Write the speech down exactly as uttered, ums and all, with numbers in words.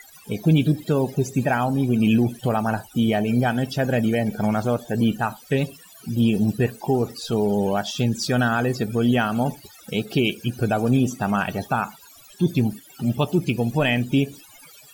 E quindi tutti questi traumi, quindi il lutto, la malattia, l'inganno eccetera, diventano una sorta di tappe di un percorso ascensionale, se vogliamo, e che il protagonista, ma in realtà tutti, un po' tutti i componenti,